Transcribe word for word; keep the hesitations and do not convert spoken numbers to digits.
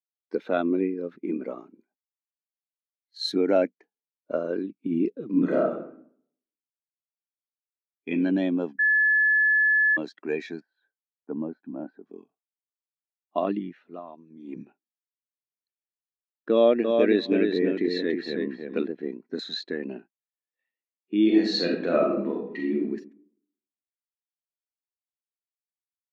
the family of Imran. Surat Al-Imran. In the name of most gracious, the most merciful. Alif Lam Mim. God, God, there is no deity save him, the living, the sustainer. He has sent down the book to you with